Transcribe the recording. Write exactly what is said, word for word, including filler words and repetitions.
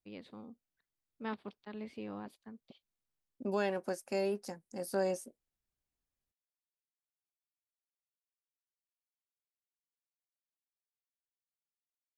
y eso me ha fortalecido bastante. Bueno, pues qué dicha, eso es.